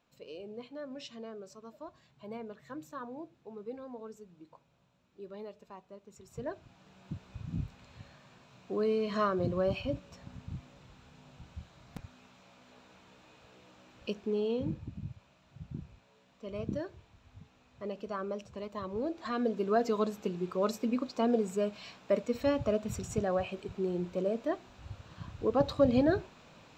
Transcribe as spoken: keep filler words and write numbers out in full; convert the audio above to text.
في ان احنا مش هنعمل صدفة، هنعمل خمسة عمود وما بينهم غرزة بيكو. يبقى هنا ارتفاع التلاتة سلسلة، وهعمل واحد اتنين تلاتة. انا كده عملت تلاتة عمود. هعمل دلوقتي غرزة البيكو. غرزة البيكو بتتعمل ازاي؟ برتفع تلاتة سلسلة، واحد اتنين تلاتة، وبدخل هنا